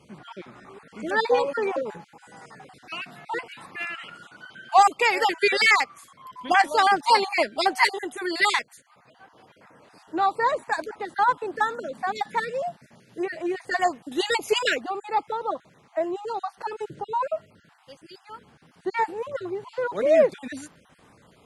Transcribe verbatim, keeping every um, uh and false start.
Okay, then relax. That's all I'm telling him. I'm telling him to relax. No sé, porque estaba pintando, estaba en la calle y, y se le viene encima. Yo mira todo. El niño was coming forward. ¿Es niño? Sí, es niño. He's a little kid.